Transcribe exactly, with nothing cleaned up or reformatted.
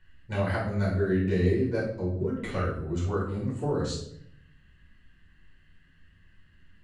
Now, it happened that very day that a woodcutter was working in the forest.